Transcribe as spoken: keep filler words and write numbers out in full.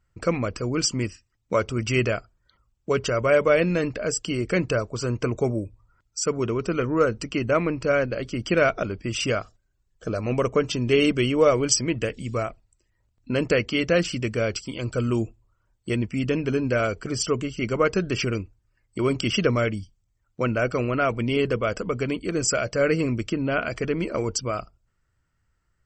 kan matar Will Smith wato Jada, wacce a baya-bayan nan ta aske kanta kusan talkwabo saboda wata larura da take damunta da ake kira alopecia. Kalaman barkwancin dai bai yi wa Will Smith daɗi ba. Nan take ya tashi daga cikin ‘yan kallo, ya nufi dandalin da Chris Rock yake gabatar da shirin, ya wanke shi da mari, wanda hakan wani abu ne da ba taɓa ganin irinsa a tarihin bikin na Academy Awards ba.